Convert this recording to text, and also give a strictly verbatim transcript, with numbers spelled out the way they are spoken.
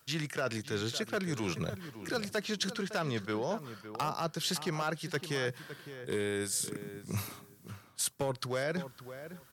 Wzięli, kradli te rzeczy, kradli różne. Kradli takie rzeczy, których tam nie było, a, a te wszystkie marki takie y, z, sportwear,